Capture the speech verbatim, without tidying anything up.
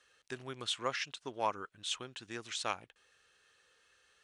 Then we must rush into the water and swim to the other side.